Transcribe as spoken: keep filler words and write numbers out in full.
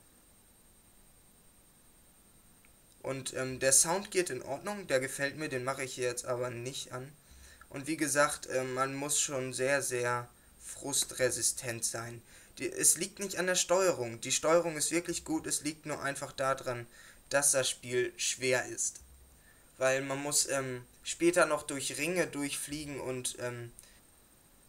Und ähm, der Sound geht in Ordnung, der gefällt mir, den mache ich hier jetzt aber nicht an. Und wie gesagt, äh, man muss schon sehr, sehr frustresistent sein. Die, es liegt nicht an der Steuerung, die Steuerung ist wirklich gut, es liegt nur einfach daran, dass das Spiel schwer ist. Weil man muss ähm, später noch durch Ringe durchfliegen und ähm,